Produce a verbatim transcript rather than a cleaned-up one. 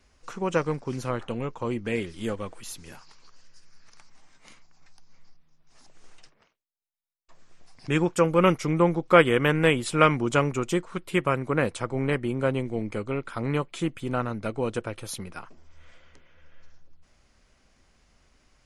크고 작은 군사활동을 거의 매일 이어가고 있습니다. 미국 정부는 중동 국가 예멘 내 이슬람 무장 조직 후티 반군의 자국 내 민간인 공격을 강력히 비난한다고 어제 밝혔습니다.